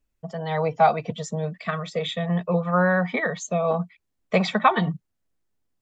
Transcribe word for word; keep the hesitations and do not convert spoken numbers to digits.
in there, we thought we could just move the conversation over here. So thanks for coming.